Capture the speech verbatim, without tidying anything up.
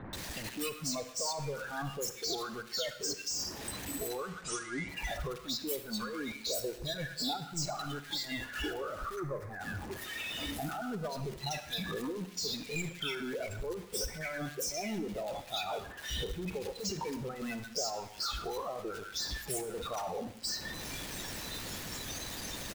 and feel from must solve their conflicts or distresses. Or three, a person feels enraged that his parents do not seem to understand or approve of him. An unresolved attachment relates to the immaturity of both the parents and the adult child, but people typically blame themselves or others for the problem.